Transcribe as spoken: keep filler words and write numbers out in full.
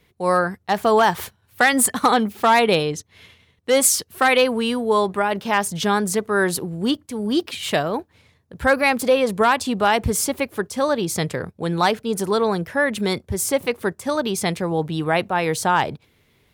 or F O F, Friends on Fridays. This Friday, we will broadcast John Zipper's Week to Week show. The program today is brought to you by Pacific Fertility Center. When life needs a little encouragement, Pacific Fertility Center will be right by your side.